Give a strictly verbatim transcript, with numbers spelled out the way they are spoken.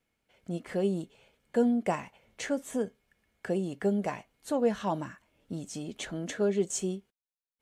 你可以更改车次，可以更改座位号码以及乘车日期。